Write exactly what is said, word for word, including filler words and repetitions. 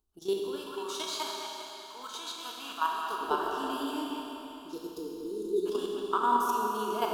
ये कोई कोशिश है? कोशिश करने वाली तो बात ही नहीं है। यह तो एक आम सी उम्मीद है।